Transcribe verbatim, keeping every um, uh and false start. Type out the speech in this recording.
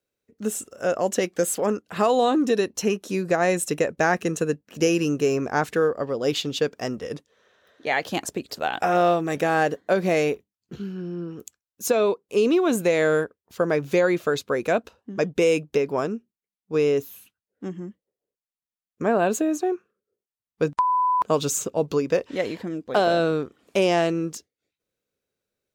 this, uh, I'll take this one. How long did it take you guys to get back into the dating game after a relationship ended? Yeah, I can't speak to that. Oh my God. Okay. So Amy was there for my very first breakup, mm-hmm. my big, big one with, mm-hmm. am I allowed to say his name? With, I'll just, I'll bleep it. Yeah, you can bleep uh, it. And